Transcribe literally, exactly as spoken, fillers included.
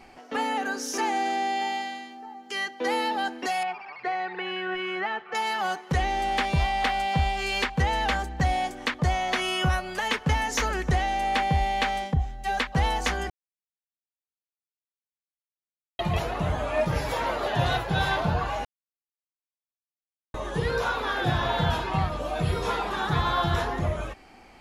Pero sé que te boté, de mi vida te boté. Y te boté, te di banda y te solté. Yo te solté.